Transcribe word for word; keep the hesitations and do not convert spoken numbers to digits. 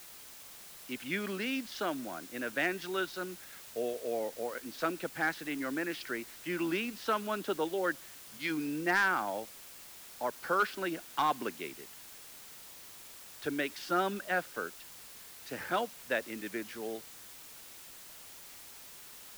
If you lead someone in evangelism or, or, or in some capacity in your ministry, if you lead someone to the Lord, you now are personally obligated to make some effort to help that individual